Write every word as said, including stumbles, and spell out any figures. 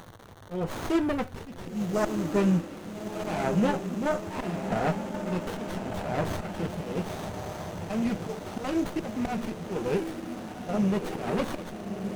or similar kitchen rather than uh, not, not paper, but a kitchenware such as this, and you put plenty of magic bullets on the trellis.